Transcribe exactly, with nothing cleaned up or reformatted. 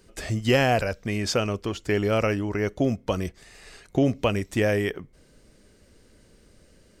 jäärät niin sanotusti, eli Ara Juuri ja kumppani, kumppanit jäi